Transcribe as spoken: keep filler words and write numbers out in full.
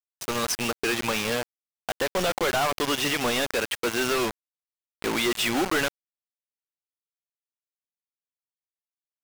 na segunda-feira de manhã. Até quando eu acordava todo dia de manhã, cara, tipo, às vezes eu, eu ia de Uber, né?